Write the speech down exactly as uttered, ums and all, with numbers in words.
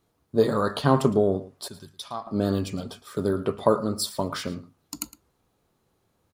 They are accountable to the top management for their department's function.